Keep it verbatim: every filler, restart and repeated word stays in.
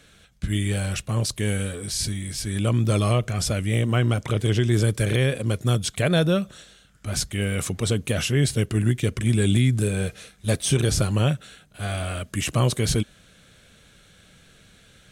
Puis euh, je pense que c'est, c'est l'homme de l'heure quand ça vient même à protéger les intérêts maintenant du Canada, parce qu'il ne faut pas se le cacher, c'est un peu lui qui a pris le lead euh, là-dessus récemment. Euh, puis je pense que c'est